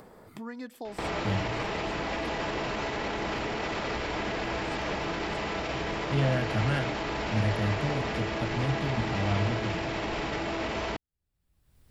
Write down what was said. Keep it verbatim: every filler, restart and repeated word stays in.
Bring it full circle. Iya, karena mereka itu cepatnya itu di awal gitu.